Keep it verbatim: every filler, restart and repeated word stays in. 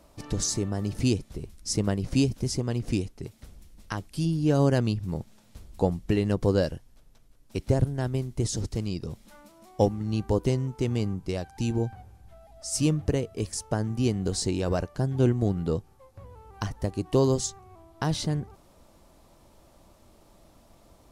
esto se manifieste, se manifieste, se manifieste, aquí y ahora mismo, con pleno poder, eternamente sostenido, omnipotentemente activo, siempre expandiéndose y abarcando el mundo, hasta que todos hayan